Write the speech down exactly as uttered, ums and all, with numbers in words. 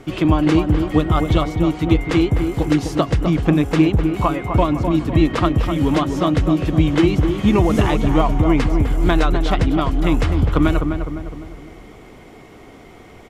Making money when I just need to get paid. Got me stuck deep in the game. Cause it funds me to be a country where my sons need to be raised. You know what the Aggie route brings. Man like the chatty mount thing. Come on, come on, come on.